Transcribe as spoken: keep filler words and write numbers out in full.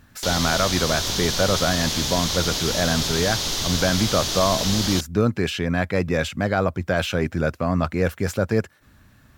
Számára Virovácz Péter, az i en gé Bank vezető elemzője, amiben vitatta a Moody's döntésének egyes megállapításait, illetve annak érvkészletét.